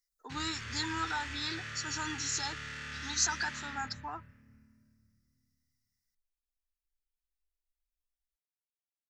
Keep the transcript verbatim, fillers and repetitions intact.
rue d'Émerainville, soixante-dix-sept mille cent quatre-vingt-trois.